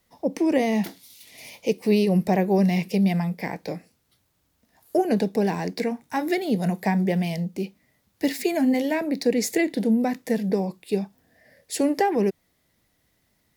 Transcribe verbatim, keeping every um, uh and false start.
Oppure, e qui un paragone che mi è mancato, uno dopo l'altro avvenivano cambiamenti, perfino nell'ambito ristretto d'un batter d'occhio. Su un tavolo